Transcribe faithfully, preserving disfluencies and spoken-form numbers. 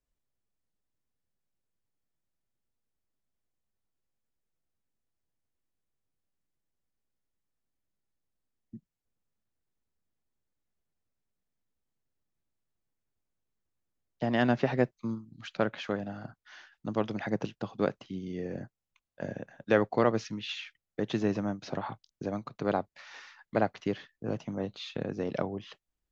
يعني أنا في حاجات م- مشتركة شوية. أنا أنا برضو من الحاجات اللي بتاخد وقتي آه، لعب الكورة، بس مش بقتش زي زمان بصراحة. زمان كنت بلعب بلعب كتير، دلوقتي ما بقتش زي الأول.